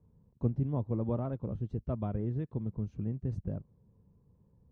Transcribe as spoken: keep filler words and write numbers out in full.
Continuò a collaborare con la società barese come consulente esterno.